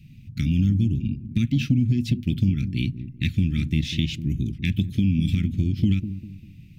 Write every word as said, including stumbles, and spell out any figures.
কামনার গরম পার্টি শুরু হয়েছে প্রথম রাতে, এখন রাতের শেষ প্রহর। এতক্ষণ মহার্ঘ সুরা